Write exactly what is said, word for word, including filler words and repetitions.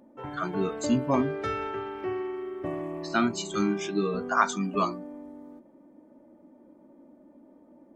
扛着冲锋。三七村是个大村庄，